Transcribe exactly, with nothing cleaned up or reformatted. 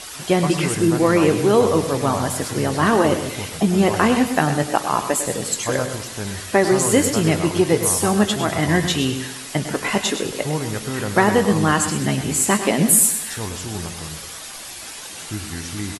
Again, because we worry it will overwhelm us if we allow it, and yet I have found that the opposite is true. By resisting it, we give it so much more energy and perpetuate it. Rather than lasting ninety seconds,